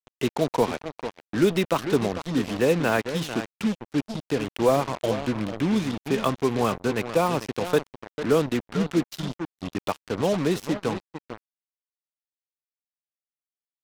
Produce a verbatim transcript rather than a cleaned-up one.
et Concoret. Le département d'Ille-et-Vilaine a acquis ce tout petit territoire en deux mille douze. Il fait un peu moins d'un hectare. C'est en fait l'un des plus petits du département, mais c'est un